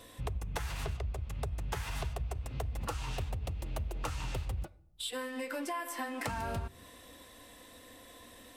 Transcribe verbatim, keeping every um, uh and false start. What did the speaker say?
旋律更加参考。